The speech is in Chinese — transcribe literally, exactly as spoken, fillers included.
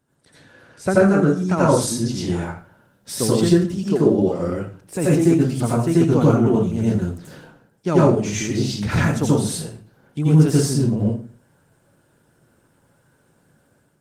三章的一到十节啊，首先第一个我儿，在这个地方这个段落里面呢，要我们学习看重神，因为这是蒙